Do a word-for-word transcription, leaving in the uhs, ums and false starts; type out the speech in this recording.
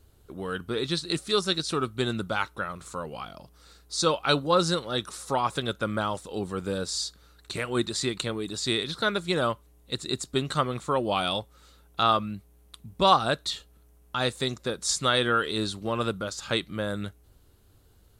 word, but it just it feels like it's sort of been in the background for a while. So I wasn't like frothing at the mouth over this. Can't wait to see it. Can't wait to see it. It just kind of, you know, it's it's been coming for a while. Um, but I think that Snyder is one of the best hype men